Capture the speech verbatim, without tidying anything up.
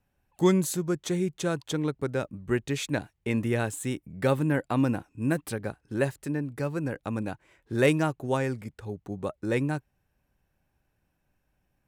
ꯀꯨꯟꯁꯨꯕ ꯆꯍꯤꯆꯥ ꯆꯪꯂꯛꯄꯗ ꯕ꯭ꯔꯤꯇꯤꯁꯅ ꯏꯟꯗꯤꯌꯥ ꯑꯁꯤ ꯒꯚꯔꯅꯔ ꯑꯃꯅ ꯅꯠꯇ꯭ꯔꯒ ꯂꯦꯐꯇꯦꯅꯦꯟꯠ ꯒꯚꯔꯅꯔ ꯑꯃꯅ ꯂꯩꯉꯥꯛ ꯋꯥꯌꯦꯜꯒꯤ ꯊꯧ ꯄꯨꯕ ꯂꯩꯉꯥꯛ